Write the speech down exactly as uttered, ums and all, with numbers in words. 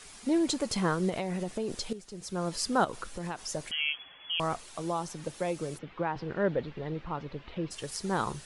Nearer to the town, the air had a faint taste and smell of smoke, perhaps after or a loss of the fragrance of grass and herbage than any positive taste or smell.